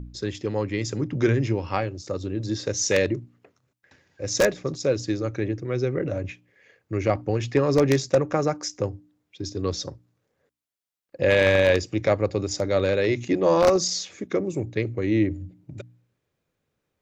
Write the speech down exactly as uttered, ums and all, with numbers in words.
A gente tem uma audiência muito grande em Ohio, nos Estados Unidos, isso é sério. É sério, falando sério, vocês não acreditam, mas é verdade. No Japão, a gente tem umas audiências até no Cazaquistão, pra vocês terem noção. É, explicar para toda essa galera aí que nós ficamos um tempo aí